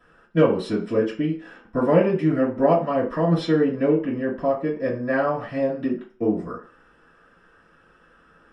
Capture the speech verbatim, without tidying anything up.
"No," said Fledgeby, "provided you have brought my promissory note in your pocket, and now hand it over."